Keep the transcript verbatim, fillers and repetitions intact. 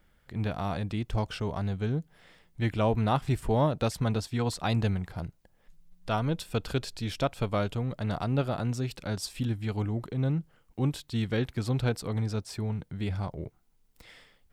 in der A R D-Talkshow Anne Will: Wir glauben nach wie vor, dass man das Virus eindämmen kann. Damit vertritt die Stadtverwaltung eine andere Ansicht als viele VirologInnen und die Weltgesundheitsorganisation W H O.